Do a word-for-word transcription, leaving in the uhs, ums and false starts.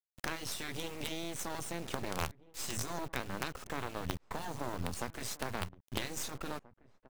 会衆議院議員総選挙では静岡ななくからの立候補を模索したが現職の